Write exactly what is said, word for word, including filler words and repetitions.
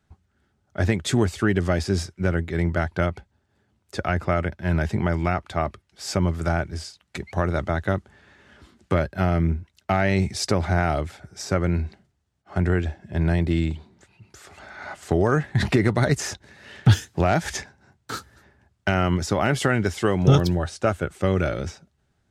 I think, two or three devices that are getting backed up to iCloud. And I think my laptop, some of that is part of that backup. But um, I still have seven hundred ninety-four gigabytes left. Um, so I'm starting to throw more That's... and more stuff at Photos.